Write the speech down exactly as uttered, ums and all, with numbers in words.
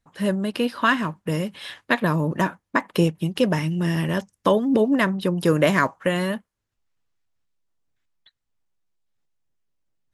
Thêm mấy cái khóa học để bắt đầu đ bắt kịp những cái bạn mà đã tốn bốn năm trong trường đại học ra á.